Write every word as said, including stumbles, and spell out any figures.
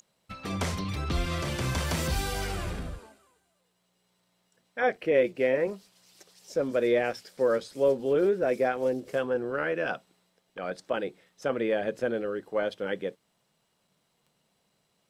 Okay, gang. Somebody asked for a slow blues. I got one coming right up. No, it's funny. Somebody uh, had sent in a request, and I get